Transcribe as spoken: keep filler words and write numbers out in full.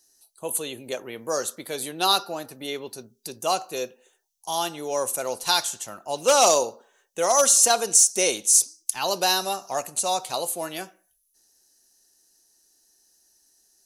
hopefully you can get reimbursed, because you're not going to be able to deduct it on your federal tax return. Although there are seven states, Alabama, Arkansas, California,